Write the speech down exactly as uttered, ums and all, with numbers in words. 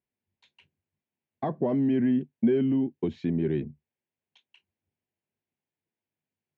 Akwa mmiri n'elu osimiri.